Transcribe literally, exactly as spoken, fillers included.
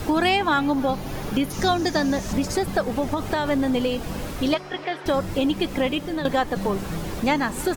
കുറേ വാങ്ങുമ്പോൾ ഡിസ്കൗണ്ട് തന്ന് വിശ്വസ്ത ഉപഭോക്താവെന്ന നിലയിൽ ഇലക്ട്രിക്കൽ സ്റ്റോർ എനിക്ക് ക്രെഡിറ്റ് നൽകാത്തപ്പോൾ ഞാൻ അസ്വസ്ഥ